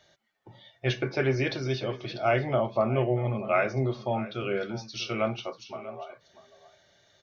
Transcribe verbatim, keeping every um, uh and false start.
Er spezialisierte sich auf durch eigene auf Wanderungen und Reisen geformte realistische Landschaftsmalerei.